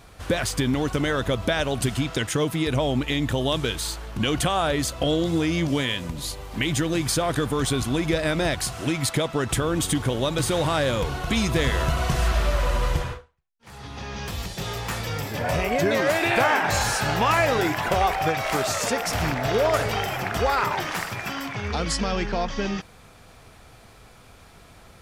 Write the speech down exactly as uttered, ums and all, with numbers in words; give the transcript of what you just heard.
Best in North America battled to keep the trophy at home in Columbus. No ties, only wins. Major League Soccer versus Liga M X. Leagues Cup returns to Columbus, Ohio. Be there. Hang in Dude, there, it that is. Smiley Kaufman for sixty-one. Wow. I'm Smiley Kaufman.